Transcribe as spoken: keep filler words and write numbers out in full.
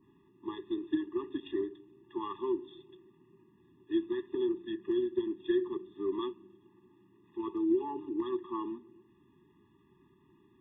My sincere gratitude to our host, His Excellency President Jacob Zuma, for the warm welcome